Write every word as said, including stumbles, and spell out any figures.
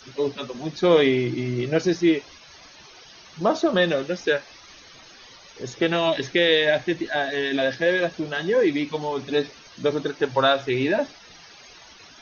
me está gustando mucho y, y no sé si, más o menos, no sé. Es que no, es que hace, eh, la dejé de ver hace un año y vi como tres, dos o tres temporadas seguidas